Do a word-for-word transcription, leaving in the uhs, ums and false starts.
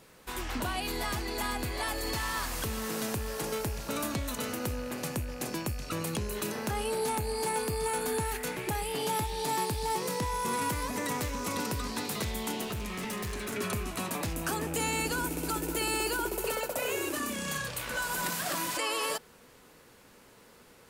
Baila la la la. Baila la la la. Baila la la la. Contigo, contigo, que viva el amor. Contigo.